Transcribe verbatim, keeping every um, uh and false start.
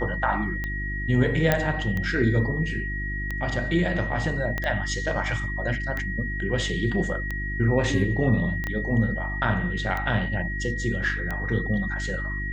或者大于人，因为 A I 它总是一个工具，而且 A I 的话，现在代码写代码是很好，但是它只能比如说写一部分，比如说我写一个功能，一个功能吧，按钮一下按一下，这几个十，然后这个功能它写的很好。